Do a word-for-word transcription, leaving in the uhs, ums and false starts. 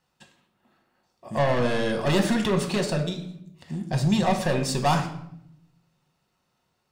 Og, øh, og jeg følte, det var en forkert strategi. Mm. Altså min opfattelse var,